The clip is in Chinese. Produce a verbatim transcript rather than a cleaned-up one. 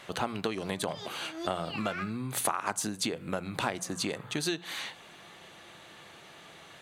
他们都有那种呃门阀之见、门派之见，就是